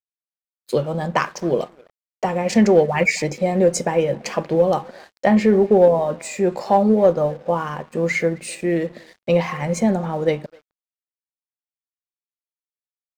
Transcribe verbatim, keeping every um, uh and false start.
左右能打住了，大概甚至我玩十天六七百也差不多了。但是如果去康沃的话，就是去那个海岸线的话，我得